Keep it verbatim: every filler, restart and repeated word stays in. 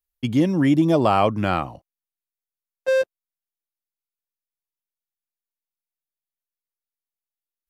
Begin reading aloud now.